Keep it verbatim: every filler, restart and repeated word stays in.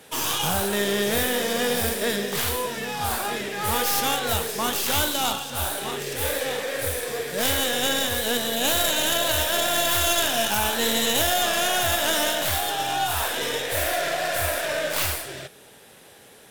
Mashallah, mashallah.